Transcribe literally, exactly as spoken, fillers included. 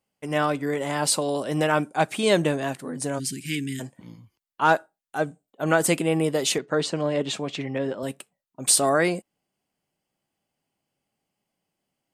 and now you're an asshole. And then I'm, I P M'd him afterwards, and I was like, hey, man, mm. I, I, I'm not taking any of that shit personally. I just want you to know that, like, I'm sorry.